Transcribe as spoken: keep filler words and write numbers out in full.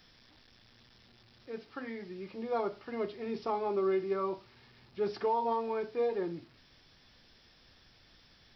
it's pretty easy. You can do that with pretty much any song on the radio. Just go along with it and